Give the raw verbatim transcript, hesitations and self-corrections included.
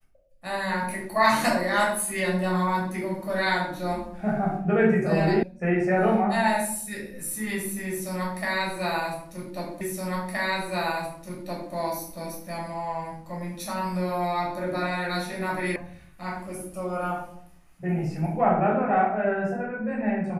Eh, anche qua, ragazzi, andiamo avanti con coraggio. Dove ti trovi? Eh, Sei, sei a Roma? eh, sì, sì, sì, sono a casa, tutto a, sì, sono a casa, tutto a posto. Stiamo cominciando a preparare la cena per a quest'ora. Benissimo. Guarda, allora eh, sarebbe bene, insomma,